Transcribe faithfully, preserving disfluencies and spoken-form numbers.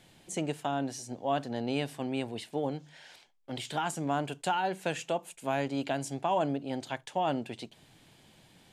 gefahren. Das ist ein Ort in der Nähe von mir, wo ich wohne. Und die Straßen waren total verstopft, weil die ganzen Bauern mit ihren Traktoren durch die